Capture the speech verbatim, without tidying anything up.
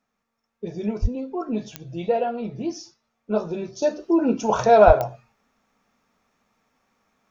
D nutni ur nettbeddil ara idis neɣ d nettat ur nettwexxir ara.